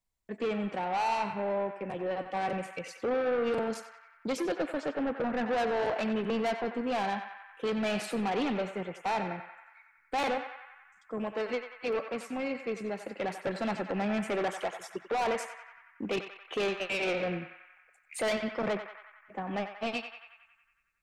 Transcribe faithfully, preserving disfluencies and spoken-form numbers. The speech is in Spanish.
tienen un trabajo que me ayude a pagar mis estudios. Yo siento que fuese como que un rejuego en mi vida cotidiana que me sumaría en vez de restarme. Pero, como te digo, es muy difícil hacer que las personas se tomen en serio las clases virtuales, de que eh, se den correctamente,